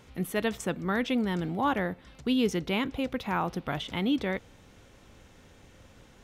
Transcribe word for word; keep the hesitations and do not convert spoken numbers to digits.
Instead of submerging them in water, we use a damp paper towel to brush any dirt